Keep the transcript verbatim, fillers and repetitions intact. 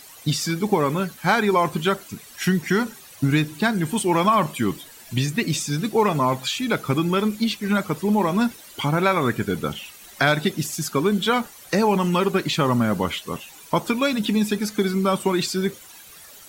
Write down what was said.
işsizlik oranı her yıl artacaktı. Çünkü üretken nüfus oranı artıyordu. Bizde işsizlik oranı artışıyla kadınların iş gücüne katılım oranı paralel hareket eder. Erkek işsiz kalınca ev hanımları da iş aramaya başlar. Hatırlayın iki bin sekiz krizinden sonra işsizlik